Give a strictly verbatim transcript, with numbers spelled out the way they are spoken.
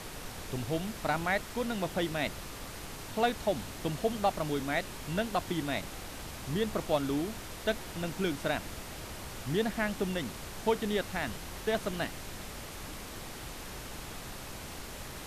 ទំហំfiveម៉ែត្រគុណនឹងtwentyម៉ែត្រផ្លូវធំទំហំsixteenម៉ែត្រនិងtwelveម៉ែត្រមានប្រព័ន្ធលូទឹកនិងភ្លើងស្រាប់មានហាងទំនិញភោជនីយដ្ឋានផ្ទះសំណាក់